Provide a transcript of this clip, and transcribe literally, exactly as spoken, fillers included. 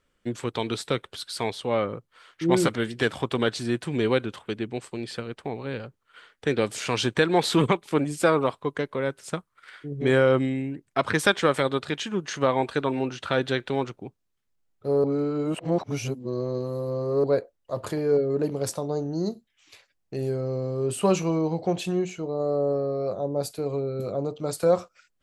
Il me faut autant de stock, parce que ça en soi, euh, je pense que ça Oui, peut vite être automatisé et tout, mais ouais, de trouver des bons fournisseurs et tout, en vrai, euh, putain, ils doivent changer tellement souvent de fournisseurs, genre Coca-Cola, tout ça. Mais mhm. euh, après ça, tu vas faire d'autres études ou tu vas rentrer dans le monde du travail directement, du coup? Euh, je pense que je... euh, ouais. Après, euh, là, il me reste un an et demi. Et euh, soit je re- recontinue sur euh, un master, euh, un autre master,